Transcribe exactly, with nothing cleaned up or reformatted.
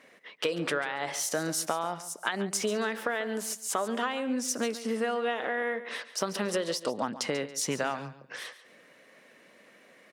getting dressed and stuff, and seeing my friends sometimes makes me feel better. Sometimes I just don't want to see them.